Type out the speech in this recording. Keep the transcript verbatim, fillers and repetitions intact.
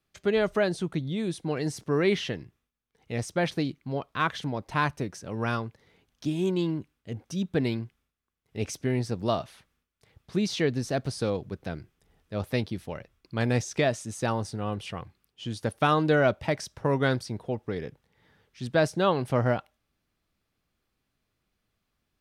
entrepreneur friends who could use more inspiration and especially more actionable tactics around gaining a deepening an experience of love. Please share this episode with them. They'll thank you for it. My next guest is Alison Armstrong. She's the founder of P E X Programs Incorporated. She's best known for her